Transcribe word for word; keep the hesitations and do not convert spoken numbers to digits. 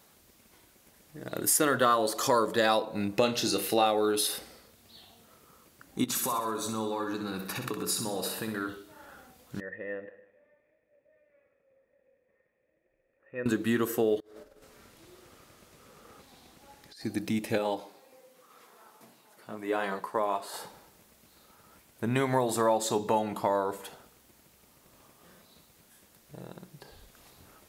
Uh, the center dial is carved out in bunches of flowers. Each flower is no larger than the tip of the smallest finger in your hand. Hands are beautiful. See the detail, kind of the iron cross. The numerals are also bone carved. And